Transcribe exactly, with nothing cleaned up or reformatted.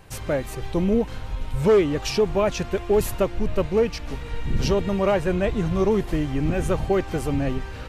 безпеці. Тому ви, якщо бачите ось таку табличку, в жодному разі не ігноруйте її, не заходьте за неї.